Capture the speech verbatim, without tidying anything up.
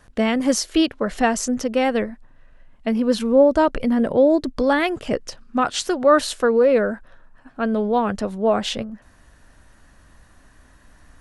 Then his feet were fastened together, and he was rolled up in an old blanket, much the worse for wear and the want of washing.